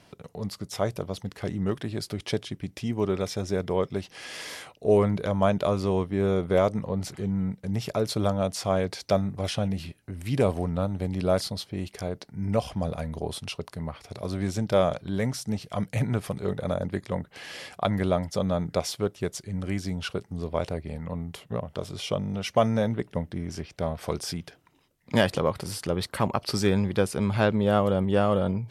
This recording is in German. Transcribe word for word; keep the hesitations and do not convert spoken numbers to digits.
uns gezeigt hat, was mit K I möglich ist. Durch ChatGPT wurde das ja sehr deutlich. Und er meint also, wir werden uns in nicht allzu langer Zeit dann wahrscheinlich wieder wundern, wenn die Leistungsfähigkeit nochmal einen großen Schritt gemacht hat. Also wir sind da längst nicht am Ende von irgendeiner Entwicklung angelangt, sondern das wird jetzt in riesigen Schritten so weitergehen. Und ja, das ist schon eine spannende Entwicklung, die sich da vollzieht. Ja, ich glaube auch, das ist, glaube ich, kaum abzusehen, wie das im halben Jahr oder im Jahr oder in